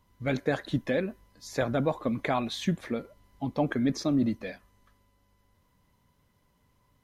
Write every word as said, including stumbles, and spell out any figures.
Walter Kittel sert d'abord comme Karl Süpfle en tant que médecin militaire.